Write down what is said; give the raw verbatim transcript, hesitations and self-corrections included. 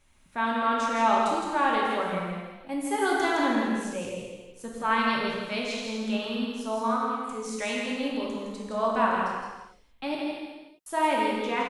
found Montreal too crowded for him, and settled down on the estate, supplying it with fish and game so long as his strength enabled him to go about. And society of Jack